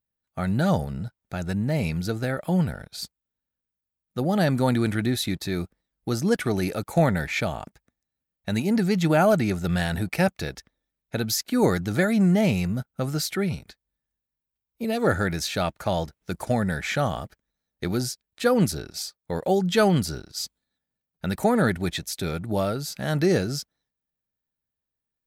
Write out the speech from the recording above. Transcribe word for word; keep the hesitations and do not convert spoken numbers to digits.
are known by the names of their owners. The one I am going to introduce you to was literally a corner shop, and the individuality of the man who kept it had obscured the very name of the street. He never heard his shop called the Corner Shop. It was Jones's, or Old Jones's, and the corner at which it stood was, and is,